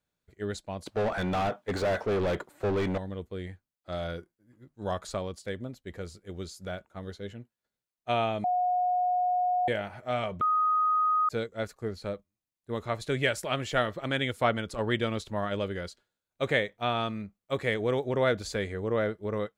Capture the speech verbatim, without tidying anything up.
irresponsible and not exactly like fully normatively uh, rock solid statements because it was that conversation. Um, yeah. Uh, to, I have to clear this up. Do you want coffee still? Yes. I'm in the shower. I'm ending in five minutes. I'll read donos tomorrow. I love you guys. Okay. Um. Okay. What do, what do I have to say here? What do I? What do I?